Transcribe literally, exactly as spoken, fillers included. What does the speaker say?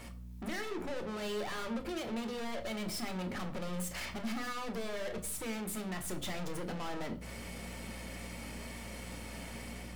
Very importantly, um, looking at media and entertainment companies and how they're experiencing massive changes at the moment.